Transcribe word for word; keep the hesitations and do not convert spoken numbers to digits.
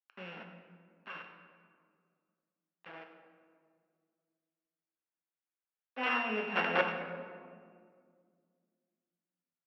อืมค่ะได้เลยค่ะ